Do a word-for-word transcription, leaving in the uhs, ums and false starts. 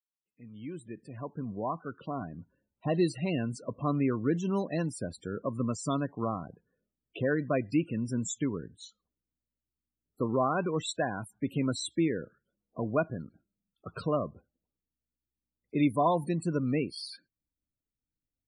and used it to help him walk or climb, had his hands upon the original ancestor of the Masonic rod, carried by deacons and stewards. The rod or staff became a spear, a weapon, a club. It evolved into the mace.